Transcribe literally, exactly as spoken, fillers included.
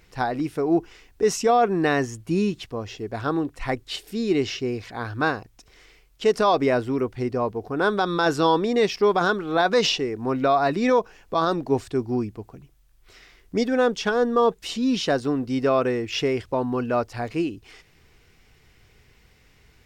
تألیف او بسیار نزدیک باشه به همون تکفیر شیخ احمد، کتابی از او رو پیدا بکنم و مضامینش رو و هم روش ملا علی رو با هم گفتگوی بکنیم. میدونم چند ماه پیش از اون دیدار شیخ با ملا تقی